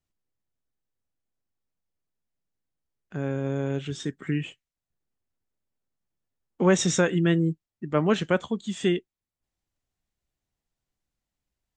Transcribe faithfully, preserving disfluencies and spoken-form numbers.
Euh, je sais plus. Ouais, c'est ça, Imani. Et ben moi, j'ai pas trop kiffé.